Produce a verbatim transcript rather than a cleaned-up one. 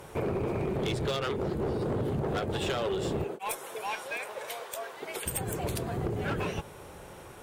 He's got him up the shoulders.